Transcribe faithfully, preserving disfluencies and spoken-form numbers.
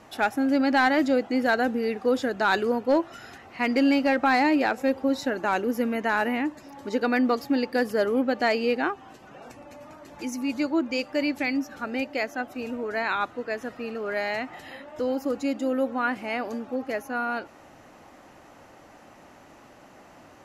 शासन जिम्मेदार है जो इतनी ज्यादा भीड़ को, श्रद्धालुओं को हैंडल नहीं कर पाया, या फिर खुद श्रद्धालु जिम्मेदार हैं? मुझे कमेंट बॉक्स में लिखकर ज़रूर बताइएगा। इस वीडियो को देखकर ही फ्रेंड्स हमें कैसा फील हो रहा है, आपको कैसा फील हो रहा है, तो सोचिए जो लोग वहाँ हैं उनको कैसा